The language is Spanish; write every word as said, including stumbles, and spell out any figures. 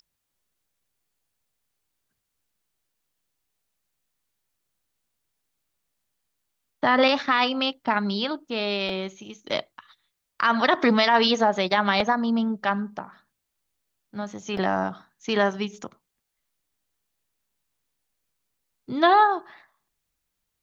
Sale Jaime Camil, que sí, se- Amor a primera vista se llama. Esa a mí me encanta. No sé si la, si la has visto. No.